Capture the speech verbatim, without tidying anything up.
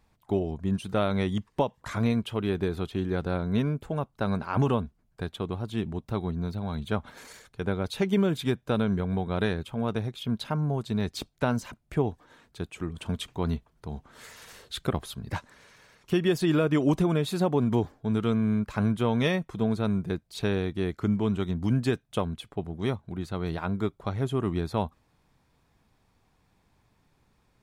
민주당의 입법 강행 처리에 대해서 제일 야당인 통합당은 아무런 대처도 하지 못하고 있는 상황이죠. 게다가 책임을 지겠다는 명목 아래 청와대 핵심 참모진의 집단 사표 제출로 정치권이 또 시끄럽습니다. 케이비에스 일 라디오 오태훈의 시사본부, 오늘은 당정의 부동산 대책의 근본적인 문제점 짚어보고요. 우리 사회 양극화 해소를 위해서